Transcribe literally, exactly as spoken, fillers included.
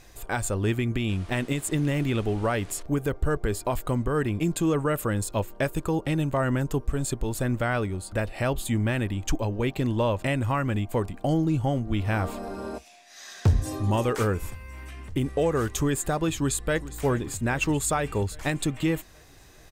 as a living being and its inalienable rights, with the purpose of converting into a reference of ethical and environmental principles and values that helps humanity to awaken love and harmony for the only home we have, Mother Earth. In order to establish respect for its natural cycles and to give